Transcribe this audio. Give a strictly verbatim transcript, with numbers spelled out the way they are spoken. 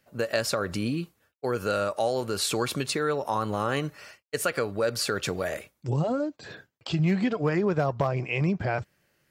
the S R D or the all of the source material online, it's like a web search away. What? Can you get away without buying any path?